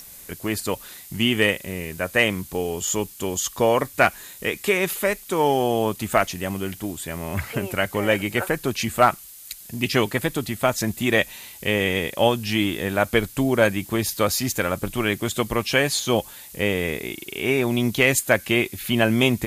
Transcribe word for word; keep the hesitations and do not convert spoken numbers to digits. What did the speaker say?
per questo vive eh, da tempo sotto scorta. Eh, che effetto ti fa, ci diamo del tu, siamo sì, tra colleghi, certo. Che effetto ci fa, dicevo, che effetto ti fa sentire eh, oggi eh, l'apertura di questo, assistere all'apertura di questo processo eh, e un'inchiesta che finalmente